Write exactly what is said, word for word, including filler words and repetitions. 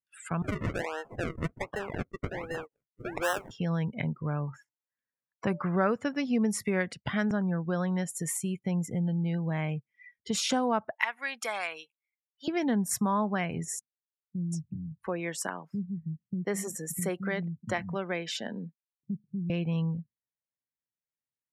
from healing and growth. The growth of the human spirit depends on your willingness to see things in a new way, to show up every day, even in small ways, mm-hmm. for yourself. Mm-hmm. This is a sacred mm-hmm. declaration, creating